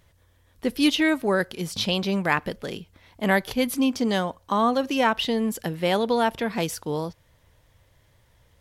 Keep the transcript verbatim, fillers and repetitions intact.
The future of work is changing rapidly, and our kids need to know all of the options available after high school